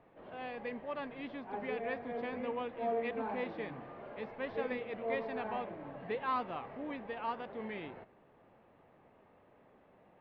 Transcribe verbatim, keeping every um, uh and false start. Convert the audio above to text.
Uh, the important issues to be addressed to change the world is education, especially education about the other. Who is the other to me?